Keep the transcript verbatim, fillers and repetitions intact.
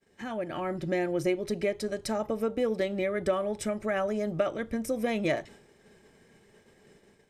How an armed man was able to get to the top of a building near a Donald Trump rally in Butler, Pennsylvania.